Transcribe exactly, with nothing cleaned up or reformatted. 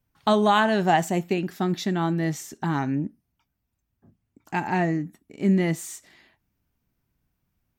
a lot of us, I think, function on this, um, uh, in this